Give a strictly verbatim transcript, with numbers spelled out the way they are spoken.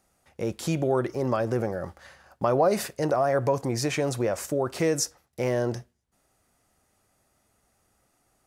a keyboard in my living room. My wife and I are both musicians. We have four kids, and